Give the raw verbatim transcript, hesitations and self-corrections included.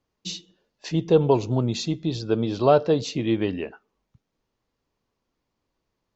Fita amb els municipis de Mislata i Xirivella.